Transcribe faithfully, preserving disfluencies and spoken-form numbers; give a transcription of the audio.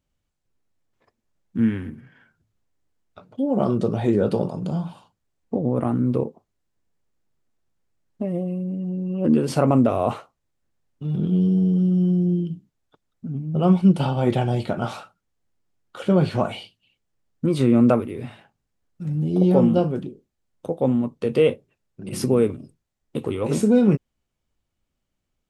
うん。ポーランドのヘリはどうなんだ？ポーランド。えー、で、サラマンダー。うーん。うん、サラマンダーはいらないかな。これは弱い。にじゅうよんダブリュー。ココン、にじゅうよんダブリュー。ココン持ってて、う エスごエム。ん、結構弱くね？ エスごエム